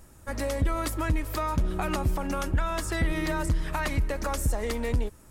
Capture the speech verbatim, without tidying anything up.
I use money for all of fun, not serious. I take a sign any.